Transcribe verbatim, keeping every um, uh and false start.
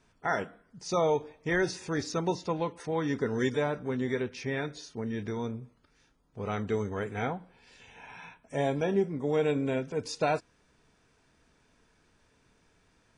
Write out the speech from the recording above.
All right, so here's three symbols to look for. You can read that when you get a chance, when you're doing what I'm doing right now. And then you can go in and uh, it starts